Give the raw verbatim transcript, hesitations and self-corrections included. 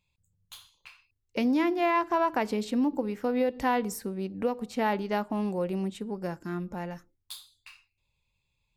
Ennyanja ya Kabaka kye kimu ku bifo by'otalisubiddwa kukyalirako ng'oli mu kibuga Kampala.